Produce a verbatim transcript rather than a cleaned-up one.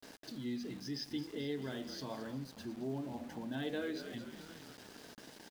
use existing air raid sirens to warn of tornadoes and